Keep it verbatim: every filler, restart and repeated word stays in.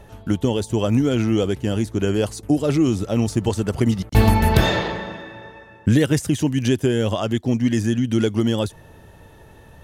Le temps restera nuageux avec un risque d'averse orageuse annoncé pour cet après-midi. Les restrictions budgétaires avaient conduit les élus de l'agglomération